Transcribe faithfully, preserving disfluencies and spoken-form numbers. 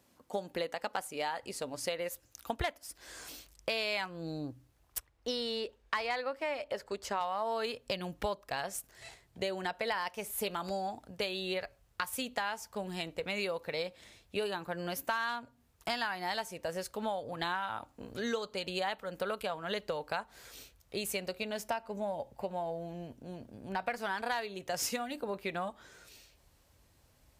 completa capacidad y somos seres completos. Eh, y hay algo que escuchaba hoy en un podcast de una pelada que se mamó de ir a citas con gente mediocre. Y oigan, cuando uno está en la vaina de las citas es como una lotería de pronto lo que a uno le toca. Y siento que uno está como, como un, un, una persona en rehabilitación y como que uno